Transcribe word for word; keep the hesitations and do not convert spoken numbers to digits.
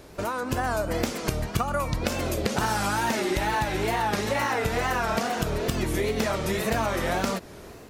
Andare, coro. Ah, yeah, yeah, yeah, yeah. I figli di Troia.